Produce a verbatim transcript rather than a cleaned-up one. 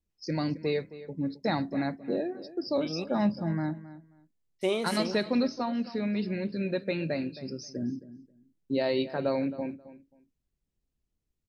se manter por muito tempo, né? Porque as pessoas Sim. cansam, né? Sim, A não sim. ser quando são filmes muito independentes, assim. E aí cada um... com-